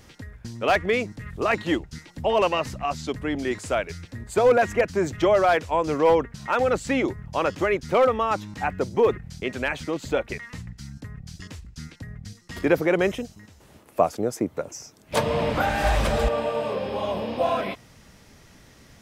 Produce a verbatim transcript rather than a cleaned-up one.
Like me, like you, all of us are supremely excited. So let's get this joyride on the road. I'm going to see you on the twenty-third of March at the Buddh International Circuit. Did I forget to mention? Fasten your seatbelts.